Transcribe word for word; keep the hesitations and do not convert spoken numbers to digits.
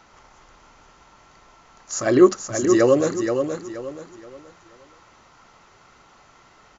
салют, салют, сделано, сделано, сделано, сделано.